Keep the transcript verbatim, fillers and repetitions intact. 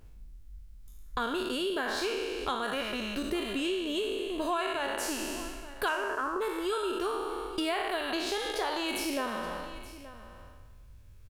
আমি এই মাসে আমাদের বিদ্যুতের বিল নিয়ে ভয় পাচ্ছি, কারণ আমরা নিয়মিত এয়ার কন্ডিশন চালিয়েছিলাম।